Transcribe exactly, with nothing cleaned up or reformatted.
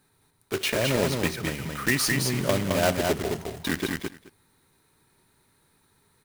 The channel is becoming increasingly unnavigable due to